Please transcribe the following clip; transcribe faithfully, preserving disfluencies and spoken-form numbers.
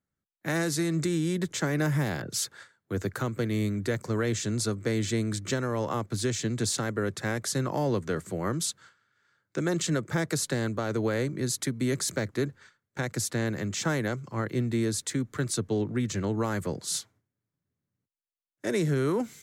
As indeed China has, with accompanying declarations of Beijing's general opposition to cyber attacks in all of their forms. The mention of Pakistan, by the way, is to be expected. Pakistan and China are India's two principal regional rivals. Anywho,